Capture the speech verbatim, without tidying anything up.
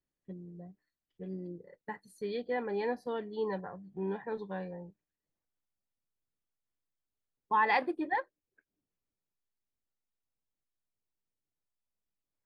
في ال... في ال... تحت السرير كده مليانة صور لينا بقى من واحنا صغيرين. وعلى قد كده.